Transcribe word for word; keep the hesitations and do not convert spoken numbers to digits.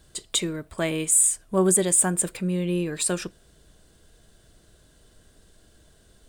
to replace, what was it, a sense of community or social